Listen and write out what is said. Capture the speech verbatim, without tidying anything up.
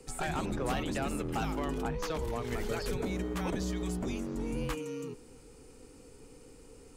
Alright, I'm gliding down to the platform. I still have a long way to go.